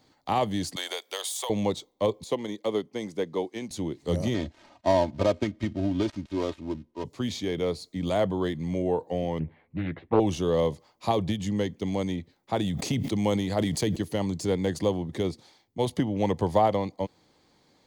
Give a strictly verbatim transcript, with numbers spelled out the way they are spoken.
obviously that there's so much, uh, so many other things that go into it. Yeah. Again, um, but I think people who listen to us would appreciate us elaborating more on the exposure of how did you make the money, how do you keep the money, how do you take your family to that next level? Because most people want to provide on. on